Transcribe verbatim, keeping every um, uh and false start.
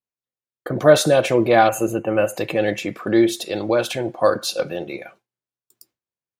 Compressed natural gas is a domestic energy produced in western parts of India.